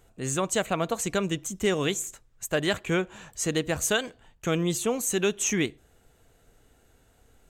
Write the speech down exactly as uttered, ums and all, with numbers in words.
Les anti-inflammatoires, c'est comme des petits terroristes. C'est-à-dire que c'est des personnes qui ont une mission, c'est de tuer.